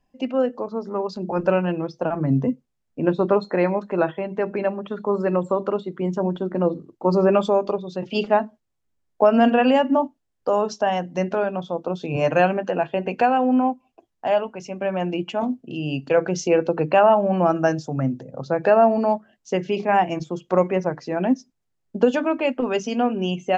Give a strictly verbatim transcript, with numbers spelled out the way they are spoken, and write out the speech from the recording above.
tipo de cosas luego se encuentran en nuestra mente y nosotros creemos que la gente opina muchas cosas de nosotros y piensa muchas que nos- cosas de nosotros o se fija, cuando en realidad no, todo está dentro de nosotros y realmente la gente, cada uno, hay algo que siempre me han dicho y creo que es cierto que cada uno anda en su mente, o sea, cada uno se fija en sus propias acciones. Entonces yo creo que tu vecino ni se